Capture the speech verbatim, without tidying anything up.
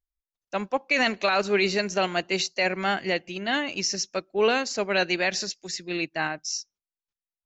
Tampoc queden clars els orígens del mateix terme llatina i s'especula sobre diverses possibilitats.